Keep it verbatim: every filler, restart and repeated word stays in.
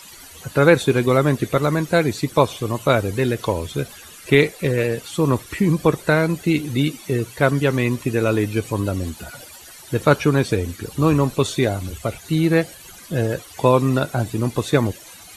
attraverso i regolamenti parlamentari si possono fare delle cose che eh, sono più importanti di eh, cambiamenti della legge fondamentale. Le faccio un esempio: noi non possiamo partire eh, con, anzi non possiamo